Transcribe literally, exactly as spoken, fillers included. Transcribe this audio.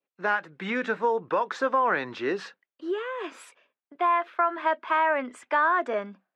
That beautiful box of oranges? Yes, they're from her parents' garden.